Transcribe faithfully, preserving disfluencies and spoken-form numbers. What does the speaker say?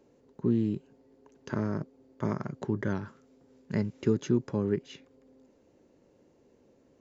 Kuih Tapak Kuda and Teochew Porridge